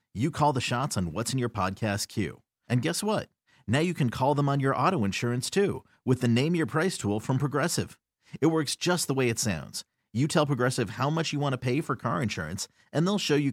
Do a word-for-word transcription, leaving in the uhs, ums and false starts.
You call the shots on what's in your podcast queue. And guess what? Now you can call them on your auto insurance too with the Name Your Price tool from Progressive. It works just the way it sounds. You tell Progressive how much you want to pay for car insurance, and they'll show you